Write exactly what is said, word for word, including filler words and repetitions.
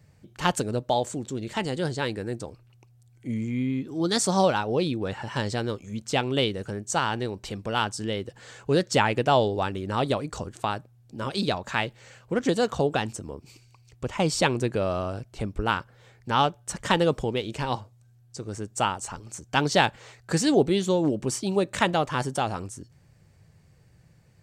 它整个都包覆住，你看起来就很像一个那种鱼。我那时候啦，我以为它很像那种鱼浆类的，可能炸的那种甜不辣之类的，我就夹一个到我碗里，然后咬一口就发，然后一咬开，我就觉得这个口感怎么不太像这个甜不辣，然后看那个剖面一看，哦，这个是炸肠子。当下，可是我必须说，我不是因为看到它是炸肠子